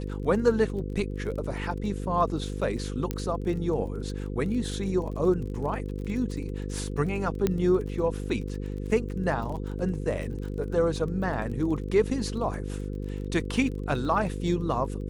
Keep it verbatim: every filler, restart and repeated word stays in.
when the little picture of a happy father's face looks up in yours, when you see your own bright beauty springing up anew at your feet, think now and then that there is a man who would give his life to keep a life you love